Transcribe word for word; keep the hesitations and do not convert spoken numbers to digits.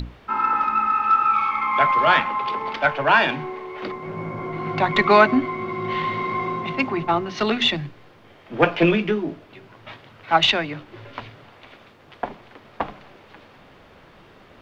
Doctor Ryan. Doctor Ryan. Doctor Gordon, I think we found the solution. What can we do? I'll show you.